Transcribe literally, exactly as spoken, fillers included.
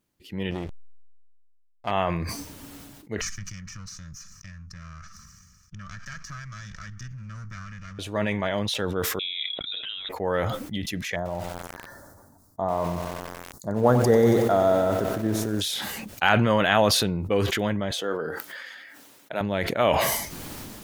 community, um, which became ChillSynth. And, uh, you know, at that time, I, I didn't know about it. I was running my own server for the Quora YouTube channel. Um, and one day, uh, the producers, Admo and Allison, both joined my server. And I'm like, oh,